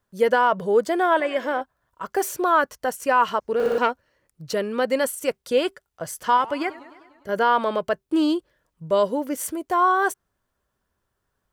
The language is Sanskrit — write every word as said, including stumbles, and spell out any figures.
यदा भोजनालयः अकस्मात् तस्याः पुरतः जन्मदिनस्य केक् अस्थापयत् तदा मम पत्नी बहु विस्मिता।